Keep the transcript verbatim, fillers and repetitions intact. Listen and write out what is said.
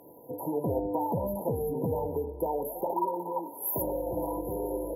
A few more bottles, cause you know it don't stop.